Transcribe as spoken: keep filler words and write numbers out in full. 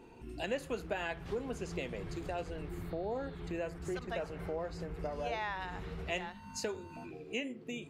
And this was back, when was this game made? two thousand four? two thousand three, Something. two thousand four, seems about right. Yeah. And yeah. so in the